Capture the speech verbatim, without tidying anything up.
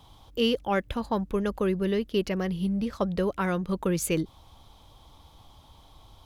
এই অৰ্থ সম্পূৰ্ণ কৰিবলৈ কেইটামান হিন্দী শব্দও আৰম্ভ কৰিছিল।